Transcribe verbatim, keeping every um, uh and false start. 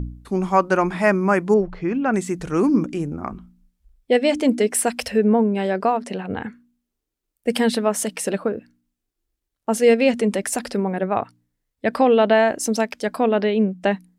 Hon hade dem hemma i bokhyllan i sitt rum innan. Jag vet inte exakt hur många jag gav till henne. Det kanske var sex eller sju. Alltså jag vet inte exakt hur många det var. Jag kollade, som sagt, jag kollade inte.